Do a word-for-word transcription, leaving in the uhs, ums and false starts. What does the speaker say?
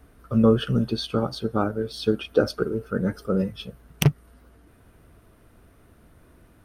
Emotionally distraught survivors search desperately for an explanation.